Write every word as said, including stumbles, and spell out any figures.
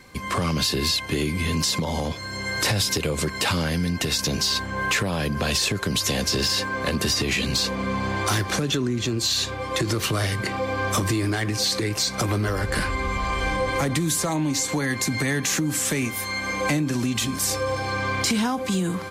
Promises big and small, tested over time and distance, tried by circumstances and decisions. I pledge allegiance to the flag of the United States of America. I do solemnly swear to bear true faith and allegiance. To help you